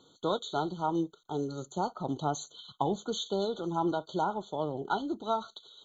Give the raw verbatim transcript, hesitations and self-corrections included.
Deutschland haben einen Sozialkompass aufgestellt und haben da klare Forderungen eingebracht.